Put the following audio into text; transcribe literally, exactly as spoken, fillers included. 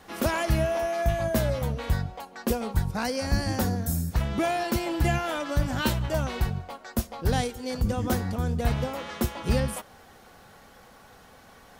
Fire, the fire, burning dove and hot dove, lightning dove and thunder dove. He'll